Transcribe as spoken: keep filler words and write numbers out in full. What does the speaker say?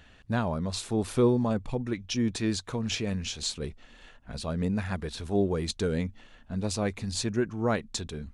Now I must fulfill my public duties conscientiously, as I'm in the habit of always doing, and as I consider it right to do.